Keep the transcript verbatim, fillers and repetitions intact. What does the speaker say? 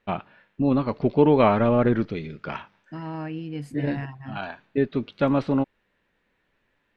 あ、もうなんか心が洗われるというか、ああ、いいですで、ね。はい。で、時たまその